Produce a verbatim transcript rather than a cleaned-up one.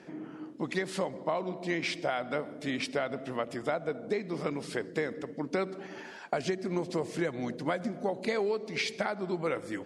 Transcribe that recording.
Porque São Paulo tinha estrada, tinha estrada privatizada desde os anos setenta, portanto, a gente não sofria muito, mas em qualquer outro estado do Brasil,